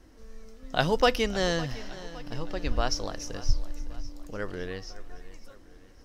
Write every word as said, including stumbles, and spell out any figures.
I hope I can, uh, I hope I can blastalize this. Whatever it is.